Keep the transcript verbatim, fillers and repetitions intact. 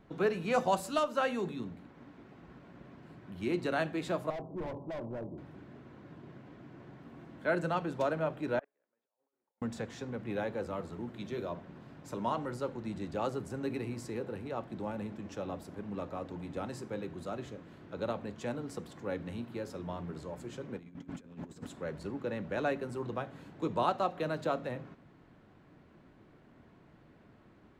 तो फिर ये हौसला अफजाई होगी उनकी, ये जराइम पेशा अफराद की हौसला अफजाई होगी। खैर जनाब, इस बारे में आपकी राय कमेंट सेक्शन में अपनी राय का इजहार ज़रूर कीजिएगा आप। सलमान मिर्ज़ा को दीजिए इजाज़त। ज़िंदगी रही, सेहत रही, आपकी दुआएं नहीं तो इंशाल्लाह आपसे फिर मुलाकात होगी। जाने से पहले गुजारिश है, अगर आपने चैनल सब्सक्राइब नहीं किया सलमान मिर्ज़ा ऑफिशियल, मेरे यूट्यूब चैनल को सब्सक्राइब ज़रूर करें, बेल आइकन ज़रूर दबाएं। कोई बात आप कहना चाहते हैं